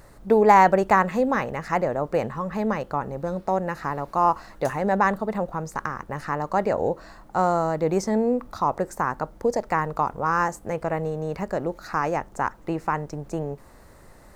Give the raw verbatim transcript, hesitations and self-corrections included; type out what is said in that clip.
ดูแลบริการให้ใหม่นะคะเดี๋ยวเราเปลี่ยนห้องให้ใหม่ก่อนในเบื้องต้นนะคะแล้วก็เดี๋ยวให้แม่บ้านเข้าไปทำความสะอาดนะคะแล้วก็เดี๋ยวเอ่อเดี๋ยวดิฉันขอปรึกษากับผู้จัดการก่อนว่าในกรณีนี้ถ้าเกิดลูกค้าอยากจะรีฟันจริงๆ